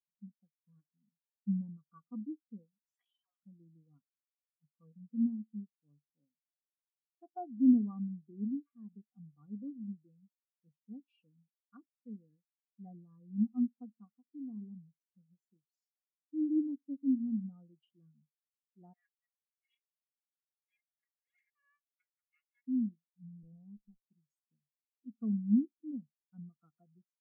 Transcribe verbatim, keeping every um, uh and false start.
na pagkain na makakabusog sa iyong kaluluwa, according to Matthew four four. Kapag ginawa mong daily habit ang Bible reading, reflection, at prayer, lalalim ang pagkakakilala mo sa Jesus. Hindi na second-hand knowledge lang. Lahat mula sa Kristo. Ikaw mismo ang makakabusog